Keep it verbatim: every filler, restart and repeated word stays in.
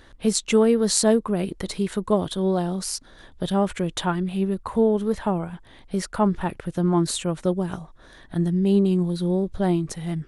His joy was so great that he forgot all else, but after a time he recalled with horror his compact with the monster of the well, and the meaning was all plain to him.